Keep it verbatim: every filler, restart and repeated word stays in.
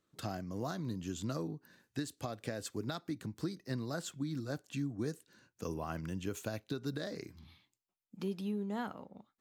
Time Lime Ninjas know this podcast would not be complete unless we left you with the Lime Ninja Fact of the Day. Did you know